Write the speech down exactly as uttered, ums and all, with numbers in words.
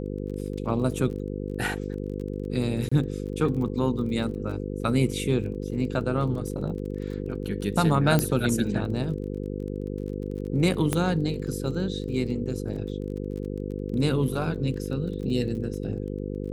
Vallahi çok eee, çok mutlu oldum bir anda. Sana yetişiyorum. Senin kadar olmasa da. Yok yok Tamam, yetişelim. ben Hadi sıra sorayım bir sende. tane. Ne uzar ne kısalır yerinde sayar. Ne uzar ne kısalır yerinde sayar.